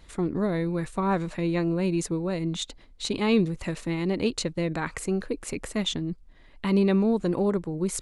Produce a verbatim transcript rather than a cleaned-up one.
front row, where five of her young ladies were wedged, she aimed with her fan at each of their backs in quick succession, and in a more than audible whisper